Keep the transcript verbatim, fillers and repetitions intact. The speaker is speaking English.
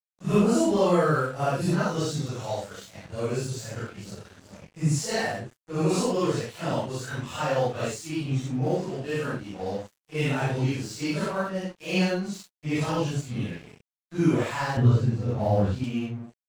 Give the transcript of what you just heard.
The whistleblower uh, did not listen to the call for scan, though it is the centerpiece of the complaint. Instead, the whistleblower's account was compiled by speaking to multiple different people in, I believe, the State Department and the intelligence community, who had listened to the call regime